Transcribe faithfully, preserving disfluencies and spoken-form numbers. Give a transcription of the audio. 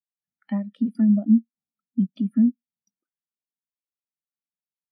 add a keyframe button, make keyframe.